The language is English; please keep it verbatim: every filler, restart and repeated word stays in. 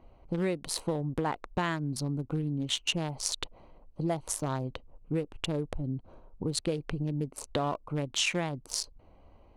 The ribs form black bands on the greenish chest. The left side, ripped open, was gaping amidst dark red shreds.